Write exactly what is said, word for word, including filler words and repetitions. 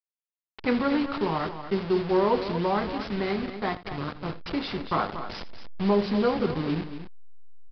Kimberly-Clark is the world's largest manufacturer of tissue products, most notably